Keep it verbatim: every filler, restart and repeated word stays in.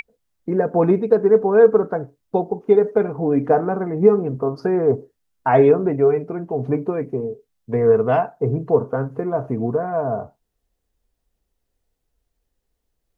Y la política tiene poder, pero tampoco quiere perjudicar la religión. Y entonces ahí es donde yo entro en conflicto de que de verdad es importante la figura